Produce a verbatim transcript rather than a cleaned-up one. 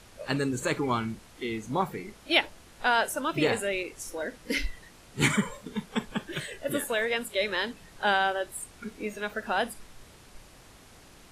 And then the second one is Muffy. Yeah. Uh, so Muffy yeah. is a slur. It's yeah. a slur against gay men. Uh, that's used enough for C O Ds.